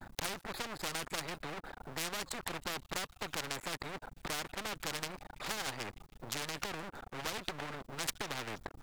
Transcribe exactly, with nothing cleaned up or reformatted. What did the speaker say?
थाईपुसम सणाचा हेतू देवाची कृपा प्राप्त करण्यासाठी प्रार्थना करणे हा आहे, जेणेकरून वाईट गुण नष्ट व्हावेत.